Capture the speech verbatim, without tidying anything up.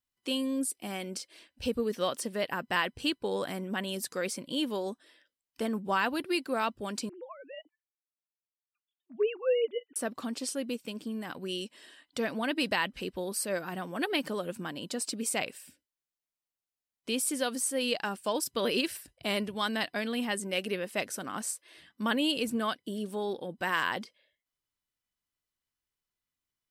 things and people with lots of it are bad people and money is gross and evil, then why would we grow up wanting more of it? We would subconsciously be thinking that we don't want to be bad people, so I don't want to make a lot of money just to be safe. This is obviously a false belief and one that only has negative effects on us. Money is not evil or bad.